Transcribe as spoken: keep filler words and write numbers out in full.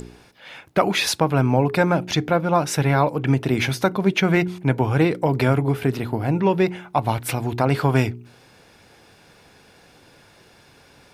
Ta už s Pavlem Molkem připravila seriál o Dmitriji Šostakovičovi nebo hry o Georgu Friedrichu Händlovi a Václavu Talichovi.